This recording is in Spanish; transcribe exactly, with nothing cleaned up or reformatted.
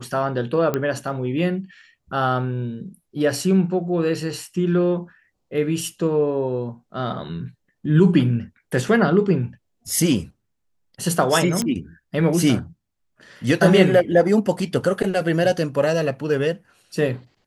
gustaban del todo, la primera está muy bien. Um, y así un poco de ese estilo he visto um, Lupin. ¿Te suena Lupin? Sí, Ese está guay, sí, ¿no? sí, A mí me sí. gusta. Yo también la, También, la vi un poquito, creo que en la primera temporada la pude ver. sí.